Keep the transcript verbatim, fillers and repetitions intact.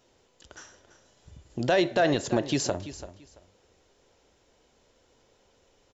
дай танец матисса.